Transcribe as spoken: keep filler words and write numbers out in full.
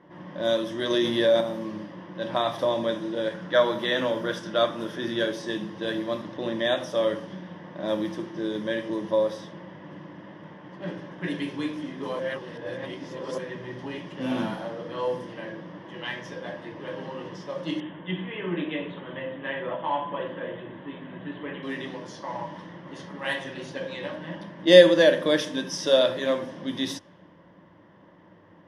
Uh, it was really um, at half time whether to go again or rest it up, and the physio said uh, you want to pull him out, so uh, we took the medical advice. Pretty big week for you guys earlier. You said it was a big week. Uh, the old, you know, Jermaine set that big record and stuff. Do you, do you feel you're already getting some momentum now? You're the halfway stage of the season. Is this when you really want to start just gradually stepping it up now? Yeah, without a question. It's uh, you know we just.